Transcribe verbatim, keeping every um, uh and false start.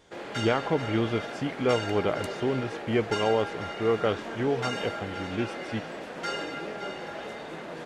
Jakob Joseph Ziegler wurde als Sohn des Bierbrauers und Bürgers Johann Evangelist Ziegler